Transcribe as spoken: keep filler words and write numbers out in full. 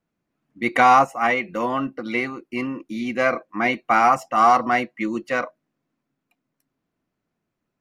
Because I don't live in either my past or my future.